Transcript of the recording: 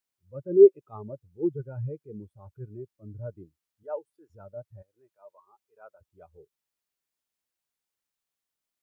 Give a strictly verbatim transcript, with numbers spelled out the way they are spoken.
وطن اقامت وہ جگہ ہے کہ مسافر نے پندرہ دن یا اس سے زیادہ ٹھہرنے کا وہاں ارادہ کیا ہو۔